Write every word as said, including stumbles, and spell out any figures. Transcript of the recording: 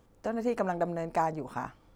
เจ้าหน้าที่กำลังดำเนินการอยู่ค่ะ